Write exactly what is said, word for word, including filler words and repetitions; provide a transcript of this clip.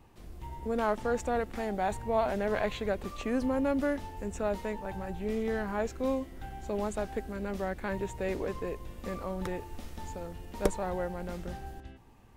When I first started playing basketball, I never actually got to choose my number until I think like my junior year in high school. So once I picked my number, I kind of just stayed with it and owned it. So that's why I wear my number.